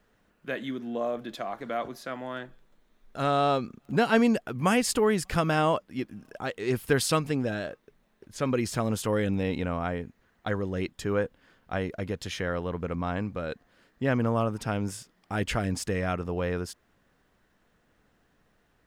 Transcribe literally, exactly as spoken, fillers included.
that you would love to talk about with someone? Um, no, I mean, my stories come out. I, if there's something that somebody's telling a story and they, you know, I, I relate to it, I, I get to share a little bit of mine. But yeah, I mean, a lot of the times I try and stay out of the way of this.